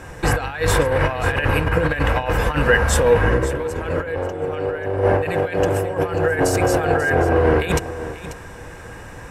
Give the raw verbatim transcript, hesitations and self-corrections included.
is the I S O uh, at an increment of one hundred. So it was one hundred, two hundred, then it went to four hundred, six hundred, eight hundred.